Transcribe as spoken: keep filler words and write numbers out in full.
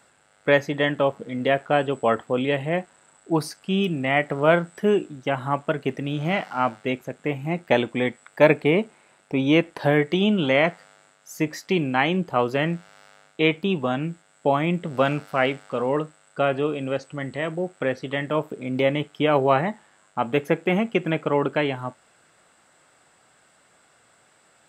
President of India का जो portfolio है उसकी नेटवर्थ यहाँ पर कितनी है आप देख सकते हैं कैलकुलेट करके। तो ये thirteen lakh sixty nine thousand eighty one point one five crore का जो इन्वेस्टमेंट है वो प्रेसिडेंट ऑफ इंडिया ने किया हुआ है। आप देख सकते हैं कितने करोड़ का यहाँ